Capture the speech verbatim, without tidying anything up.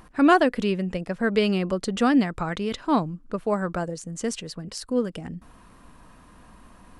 Her mother could even think of her being able to join their party at home before her brothers and sisters went to school again.